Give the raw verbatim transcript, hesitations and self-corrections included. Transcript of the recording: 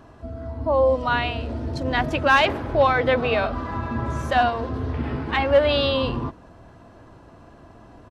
whole my gymnastic life for the Rio. So I really